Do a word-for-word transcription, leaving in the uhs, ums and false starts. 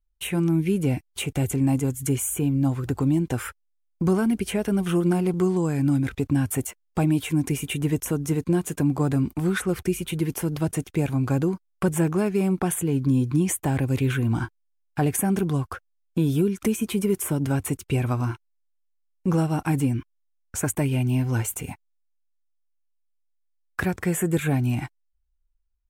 В упрощенном виде, читатель найдет здесь семь новых документов, была напечатана в журнале «Былое» номер пятнадцать, помечена тысяча девятьсот девятнадцатым годом, вышла в тысяча девятьсот двадцать первом году под заглавием «Последние дни старого режима». Александр Блок. Июль тысяча девятьсот двадцать первого. Глава один. Состояние власти. Краткое содержание.